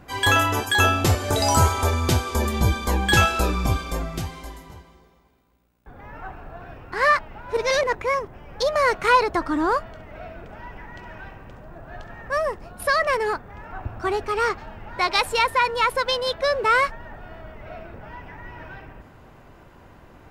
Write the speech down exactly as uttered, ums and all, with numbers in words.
フルーノくん、今帰るところ？うん、そうなの。これから駄菓子屋さんに遊びに行くんだ。